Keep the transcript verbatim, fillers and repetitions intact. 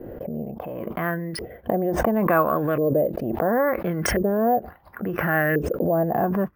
communicate. And I'm just going to go a little bit deeper into that, because one of the